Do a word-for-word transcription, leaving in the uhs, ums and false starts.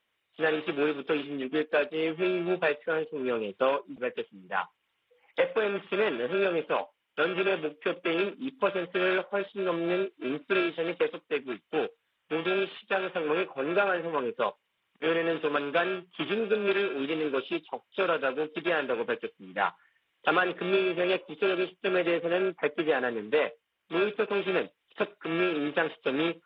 지난 이십오일부터 이십육일까지 회의 후 발표한 성명에서 밝혔습니다. 에프오엠씨는 성명에서 연준의 목표대인 이 퍼센트를 훨씬 넘는 인플레이션이 계속되고 있고 노동시장 상황이 건강한 상황에서 위원회는 조만간 기준금리를 올리는 것이 적절하다고 기대한다고 밝혔습니다. 다만 금리 인상의 구체적인 시점에 대해서는 밝히지 않았는데 로이터 통신은 첫 금리 인상 시점이